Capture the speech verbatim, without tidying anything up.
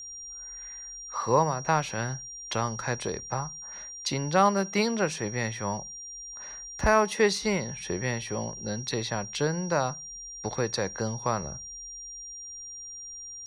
河马大神张开嘴巴，紧张地盯着水变熊。他要确信水变熊能这下真的不会再更换了。